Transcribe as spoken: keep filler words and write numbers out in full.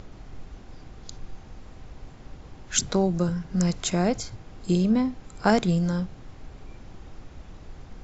Чтобы начать, имя Арина.